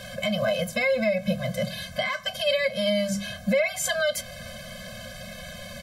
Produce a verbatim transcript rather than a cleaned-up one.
Anyway, it's very, very pigmented. The applicator is very similar to